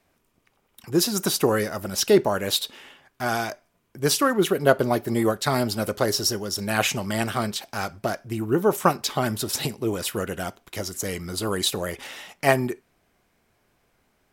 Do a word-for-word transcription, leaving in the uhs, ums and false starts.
This is the story of an escape artist. Uh, this story was written up in like the New York Times and other places. It was a national manhunt, uh, but the Riverfront Times of Saint Louis wrote it up because it's a Missouri story. And